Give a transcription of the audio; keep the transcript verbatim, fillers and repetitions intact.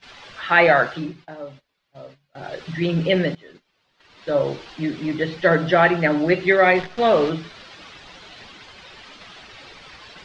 hierarchy of, of uh, dream images. So you, you just start jotting down with your eyes closed